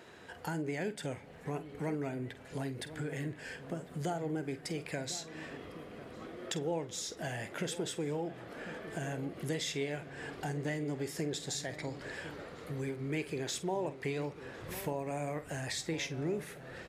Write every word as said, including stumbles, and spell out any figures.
and the outer run, run round line to put in, but that'll maybe take us towards uh, Christmas, we hope, um, this year, and then there'll be things to settle. We're making a small appeal for our uh, station roof.